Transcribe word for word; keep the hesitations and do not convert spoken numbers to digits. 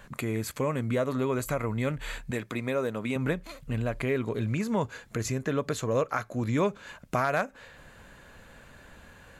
que fueron enviados luego de esta reunión del primero de noviembre, en la que el, el mismo presidente López Obrador acudió para